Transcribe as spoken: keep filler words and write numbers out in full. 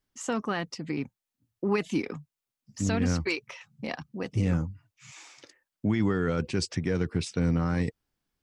So glad to be with you, so yeah. to speak. Yeah, with you. Yeah. We were uh, just together, Krista and I,